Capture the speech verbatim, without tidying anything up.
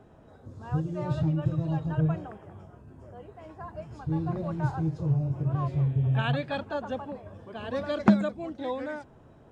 मायावती त्यावेळेला निवडणूक लढणार पण नव्हत्या, तरी त्यांचा एक मताचा कोटा असतो. कार्यकर्ता जपून कार्यकर्ते जपून ठेवणं